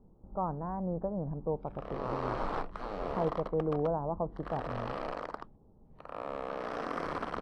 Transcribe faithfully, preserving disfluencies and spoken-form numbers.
ก่อนหน้านี้ก็เห็นทำตัวปกติดีใครจะไปรู้ล่ะว่าเขาคิดแบบนี้